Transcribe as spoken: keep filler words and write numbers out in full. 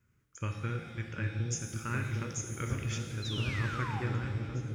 Wache nimmt einen zentralen Platz im öffentlichen Personennahverkehr ein.